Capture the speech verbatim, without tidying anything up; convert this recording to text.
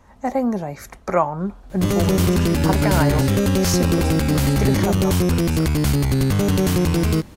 Er enghraifft, bron yn fwy ar gael, syml, drwy cyfnod.